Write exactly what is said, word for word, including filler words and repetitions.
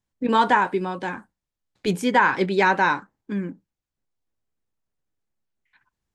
比猫大，比猫大，比鸡大，也比鸭大。嗯，